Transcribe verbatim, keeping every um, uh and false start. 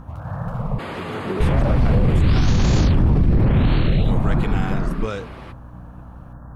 Recognize, but